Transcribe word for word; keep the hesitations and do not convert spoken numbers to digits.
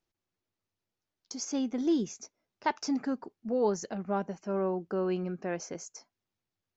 To say the least, Captain Cook was a rather thorough-going empiricist.